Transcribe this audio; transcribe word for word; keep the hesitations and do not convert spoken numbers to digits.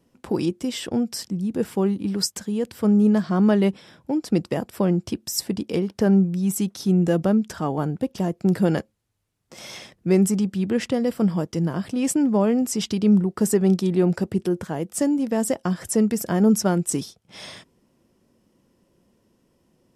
Poetisch und liebevoll illustriert von Nina Hammerle und mit wertvollen Tipps für die Eltern, wie sie Kinder beim Trauern begleiten können. Wenn Sie die Bibelstelle von heute nachlesen wollen, sie steht im Lukas-Evangelium Kapitel dreizehn, die Verse achtzehn bis einundzwanzig.